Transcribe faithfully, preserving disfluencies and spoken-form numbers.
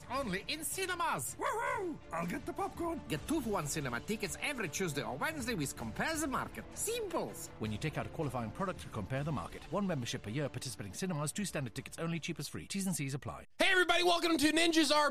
Only in cinemas. Woohoo! I'll get the popcorn. Get two for one cinema tickets every Tuesday or Wednesday with Compare the Market. Simples. When you take out a qualifying product, Compare the Market. One membership per year. Participating cinemas. Two standard tickets only. Cheap as free. T's and C's apply. Hey everybody, welcome to Ninjas R